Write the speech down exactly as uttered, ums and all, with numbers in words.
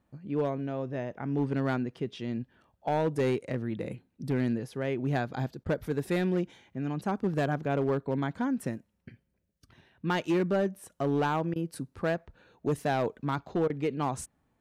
You all know that I'm moving around the kitchen all day, every day during this, right? We have, I have to prep for the family. And then on top of that, I've got to work on my content. My earbuds allow me to prep without my cord getting all